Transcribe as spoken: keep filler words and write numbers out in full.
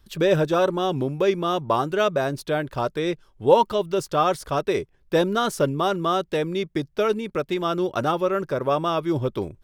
બે હજારમાં મુંબઈમાં બાંદ્રા બેન્ડસ્ટેન્ડ ખાતે વોક ઓફ ધ સ્ટાર્સ ખાતે તેમના સન્માનમાં તેમની પિત્તળની પ્રતિમાનું અનાવરણ કરવામાં આવ્યું હતું.